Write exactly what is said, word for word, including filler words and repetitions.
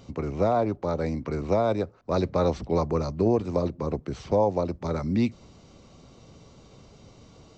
empresário, para a empresária, vale para os colaboradores, vale para o pessoal, vale para micro.